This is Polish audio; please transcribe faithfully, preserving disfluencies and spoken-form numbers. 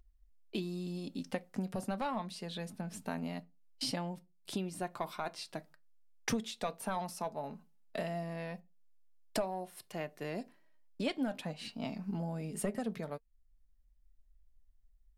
I, i tak nie poznawałam się, że jestem w stanie się w kimś zakochać, tak czuć to całą sobą. To wtedy jednocześnie mój zegar biologiczny